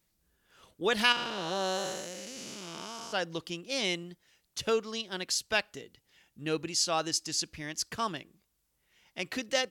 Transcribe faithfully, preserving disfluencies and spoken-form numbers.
What happened outside looking in, totally unexpected. Nobody saw this disappearance coming. And could that